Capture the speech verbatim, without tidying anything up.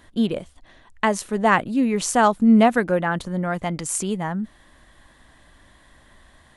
Edith, as for that, you yourself never go down to the North End to see them.